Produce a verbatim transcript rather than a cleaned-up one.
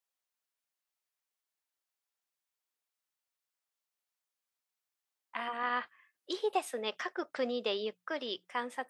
ああ、いいですね。各国でゆっくり観察